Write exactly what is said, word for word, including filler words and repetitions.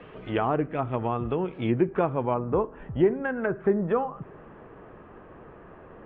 யாருக்காக வாழ்ந்தோம், எதுக்காக வாழ்ந்தோம், என்னென்ன செஞ்சோம்,